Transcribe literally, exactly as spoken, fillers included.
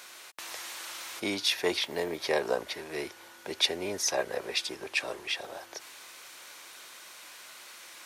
هیچ فکر نمی کردم که وی به چنین سرنوشتی دچار می شود.